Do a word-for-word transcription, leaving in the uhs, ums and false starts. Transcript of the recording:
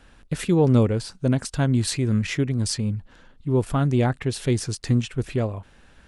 If you will notice, the next time you see them shooting a scene, you will find the actors' faces tinged with yellow.